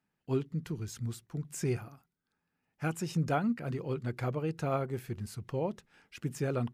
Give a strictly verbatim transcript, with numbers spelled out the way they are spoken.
oltentourismus punkt c h. Herzlichen Dank an die Oltener Kabaretttage für den Support, speziell an